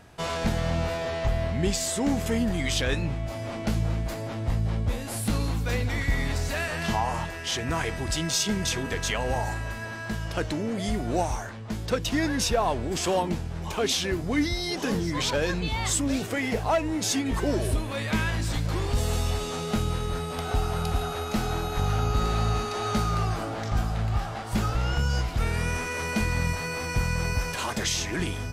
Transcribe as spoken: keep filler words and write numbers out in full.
Miss 苏菲女神，苏菲女神，她是奈布金星球的骄傲，她独一无二，她天下无双，她是唯一的女神——苏菲安心库。她的实力